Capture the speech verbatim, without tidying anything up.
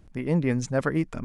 The Indians never eat them.